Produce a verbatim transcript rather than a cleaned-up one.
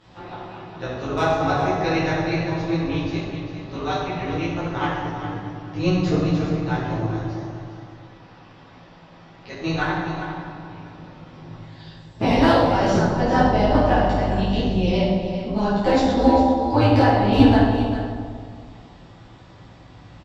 जब तुरबा समर्पित करी जाती है तो उसमें नीचे तुरबा की डंडी पर गांठ होती है, तीन छोटी छोटी गांठें होना चाहिए। कितनी गांठ? पहला उपाय संपदा वैभव प्राप्त करने के लिए है। बहुत कष्ट हो कोई कार्य नहीं बनती।